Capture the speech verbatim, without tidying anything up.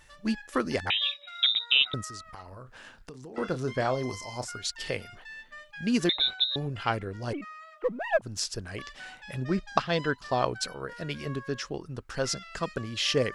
Weep for the Prince's bower. The lord of the valley with offers came. Neither moon hide her light tonight, and weep behind her clouds or any individual in the present company's shame.